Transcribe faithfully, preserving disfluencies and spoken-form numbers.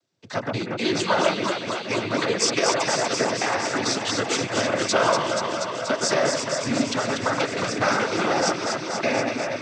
Is running with skills and subscription plans that says you turn it back into